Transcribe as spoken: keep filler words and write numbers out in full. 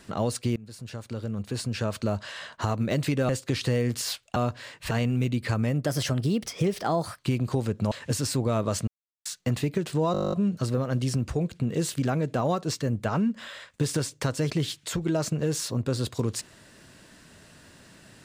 ausgehen. Wissenschaftlerinnen und Wissenschaftler haben entweder festgestellt, äh, für ein Medikament, das es schon gibt, hilft auch gegen Covid neunzehn. Es ist sogar was entwickelt worden. Also wenn man an diesen Punkten ist, wie lange dauert es denn dann, bis das tatsächlich zugelassen ist und bis es produziert?